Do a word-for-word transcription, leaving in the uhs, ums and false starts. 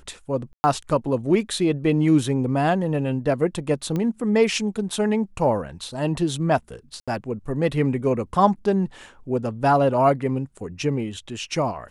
For the past couple of weeks he had been using the man in an endeavor to get some information concerning Torrance and his methods that would permit him to go to Compton with a valid argument for Jimmy's discharge.